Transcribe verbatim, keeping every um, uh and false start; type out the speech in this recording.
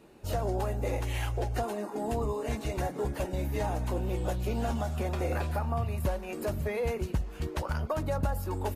cha uende ukawe huru, renji na duka ni vyako, nibaki na makende. Na kama ulizani itaferi, unangoja basi uko